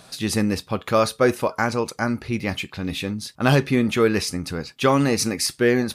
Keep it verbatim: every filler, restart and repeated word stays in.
messages in this podcast, both for adult and paediatric clinicians, and I hope you enjoy listening to it. John is an experienced